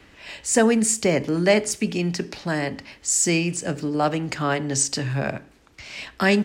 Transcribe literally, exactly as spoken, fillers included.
So instead, let's begin to plant seeds of loving kindness to her. I